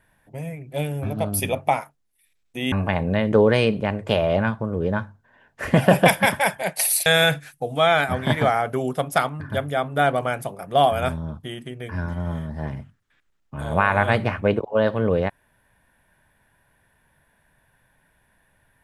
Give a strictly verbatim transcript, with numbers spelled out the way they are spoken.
แม่งเออเแล้วแบบศิลออ ปะดี วางแผนได้ดูได้ยันแก่เนาะคุณหลุยเนาะ เออผมว่าเอางี้ดีกว่าดูซ้ำๆย้ำๆได้ประมาณสองสามรอบอ๋อนะทีทีหนึ่งอ๋อใช่อ่าเอว่าแล้วก็อยาอกไปดูเลยคุณหลุย